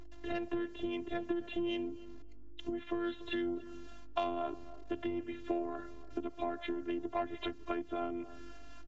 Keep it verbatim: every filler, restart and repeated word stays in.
ten thirteen, ten thirteen refers to uh, the day before the departure. The departure took place on